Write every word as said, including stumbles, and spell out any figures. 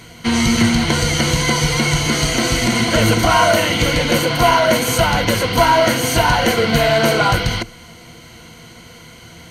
There's a power in the union, there's a power inside, there's a power inside every man alive.